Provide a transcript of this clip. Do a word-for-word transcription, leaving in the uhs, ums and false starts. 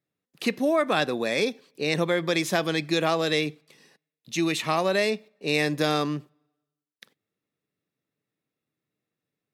Kippur, by the way, and hope everybody's having a good holiday, Jewish holiday. And um,